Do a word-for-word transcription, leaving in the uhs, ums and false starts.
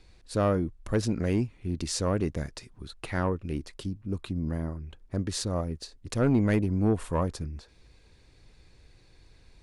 So presently he decided that it was cowardly to keep looking round, and besides, it only made him more frightened.